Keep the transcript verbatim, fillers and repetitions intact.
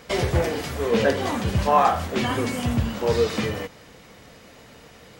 Кстати, два,